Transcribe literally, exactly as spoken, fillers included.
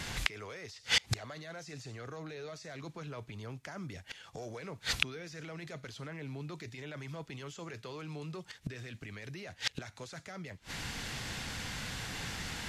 que lo es. Ya mañana si el señor Robledo hace algo, pues la opinión cambia. O bueno, tú debes ser la única persona en el mundo que tiene la misma opinión sobre todo el mundo desde el primer día. Las cosas cambian.